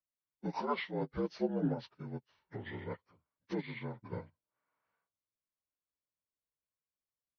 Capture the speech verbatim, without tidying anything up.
Ну хорошо, операционная в Москве, вот тоже жарко. Тоже жарко.